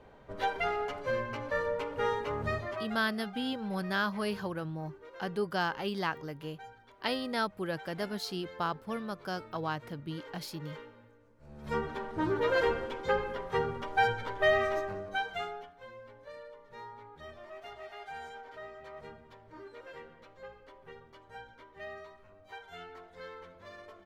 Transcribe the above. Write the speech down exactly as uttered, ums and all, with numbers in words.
ꯏꯃꯥꯟꯅꯕꯤ ꯃꯣꯅꯥ ꯍꯣꯏ ꯍꯧꯔꯝꯃꯣ, ꯑꯗꯨꯒ ꯑꯩ ꯂꯥꯛꯂꯒꯦ꯫ ꯑꯩꯅ ꯄꯨꯔꯛꯀꯗꯕꯁꯤ ꯄꯥꯐꯣꯔ ꯃꯀꯛ ꯑꯋꯥꯊꯕꯤ ꯑꯁꯤꯅꯤ꯫